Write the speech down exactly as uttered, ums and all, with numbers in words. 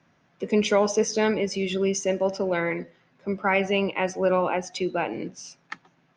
The control system is usually simple to learn, comprising as little as two buttons.